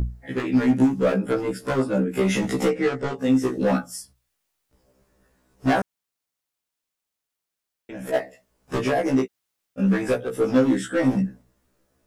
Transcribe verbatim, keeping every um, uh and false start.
Activate the reboot button from the expose notification to take care of both things at once. Now, in effect, the drag and button brings up the familiar screen